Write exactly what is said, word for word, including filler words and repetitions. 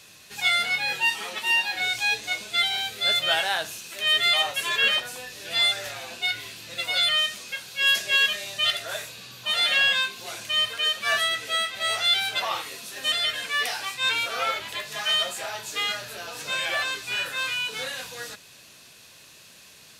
That's badass.